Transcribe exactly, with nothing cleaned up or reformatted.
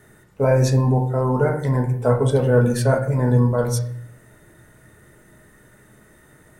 La desembocadura en el Tajo se realiza en el embalse.